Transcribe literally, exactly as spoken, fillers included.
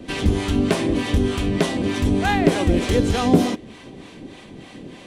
Well, the shit's on.